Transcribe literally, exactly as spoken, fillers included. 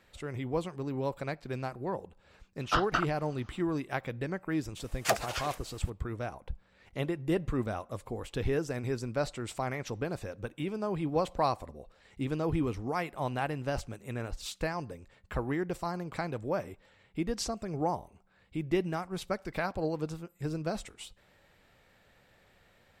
and he wasn't really well connected in that world. In short, he had only purely academic reasons to think his hypothesis would prove out. And it did prove out, of course, to his and his investors' financial benefit. But even though he was profitable, even though he was right on that investment in an astounding, career-defining kind of way, he did something wrong. He did not respect the capital of his investors.